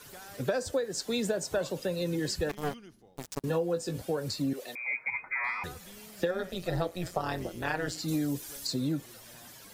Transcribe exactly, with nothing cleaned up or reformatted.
The best way to squeeze that special thing into your schedule is to know what's important to you. And therapy can help you find what matters to you so you